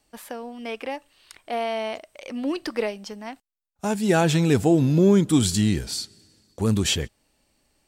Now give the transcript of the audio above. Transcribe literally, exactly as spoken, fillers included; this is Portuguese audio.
população negra é muito grande, né? A viagem levou muitos dias. Quando chegamos,